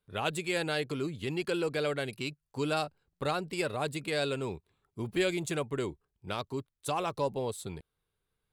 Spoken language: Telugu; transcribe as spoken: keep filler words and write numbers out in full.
రాజకీయ నాయకులు ఎన్నికల్లో గెలవడానికి కుల, ప్రాంతీయ రాజకీయాలను ఉపయోగించినప్పుడు నాకు చాలా కోపం వస్తుంది.